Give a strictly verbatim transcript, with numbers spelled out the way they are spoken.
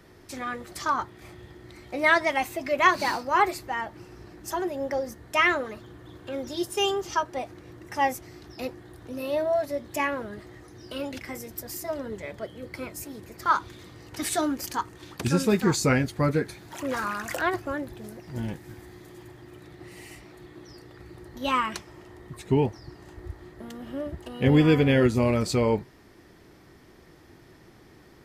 on the top. And now that I figured out that a water spout, something goes down, and these things help it because it nails it down, and because it's a cylinder, but you can't see the top. To show them the top. Is this like your science project? No, I don't want to do it. All right. Yeah. It's cool. Mm-hmm. And, and we live in Arizona, so